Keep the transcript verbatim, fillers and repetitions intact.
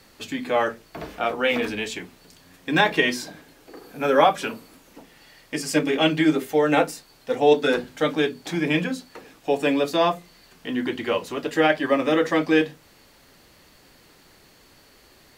streetcar uh, rain is an issue. In that case, another option is to simply undo the four nuts that hold the trunk lid to the hinges. Whole thing lifts off and you're good to go. So at the track you run without a trunk lid,